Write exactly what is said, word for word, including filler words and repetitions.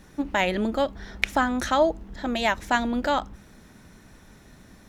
ไปแล้วมึงก็ฟังเขาถ้าไม่อยากฟังมึงก็